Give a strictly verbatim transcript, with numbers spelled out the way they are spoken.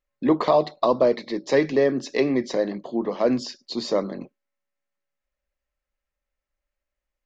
Lookhart arbeitete zeitlebens eng mit seinem Bruder Hans zusammen.